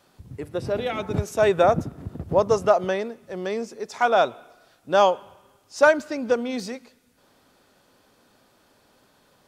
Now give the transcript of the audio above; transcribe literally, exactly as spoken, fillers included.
If the Sharia didn't say that, what does that mean? It means it's halal. Now, same thing, the music.